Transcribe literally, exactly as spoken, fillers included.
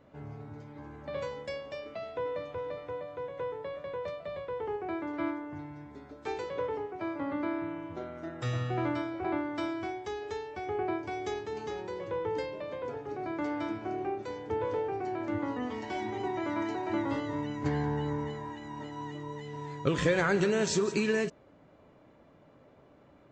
الخير عندنا سئل